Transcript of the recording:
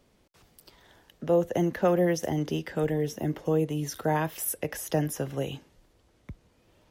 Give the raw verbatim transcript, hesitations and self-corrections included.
Both encoders and decoders employ these graphs extensively.